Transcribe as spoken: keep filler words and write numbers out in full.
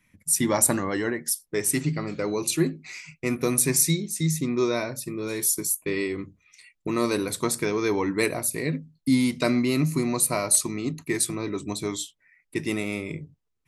si vas a Nueva York, específicamente a Wall Street. Entonces sí, sí, sin duda, sin duda es este una de las cosas que debo de volver a hacer. Y también fuimos a Summit, que es uno de los museos que tiene